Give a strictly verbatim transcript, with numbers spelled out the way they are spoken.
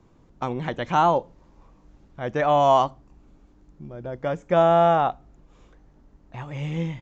เอามึงหายใจเข้าหายใจออกมาดากัสการ์ แอล เอ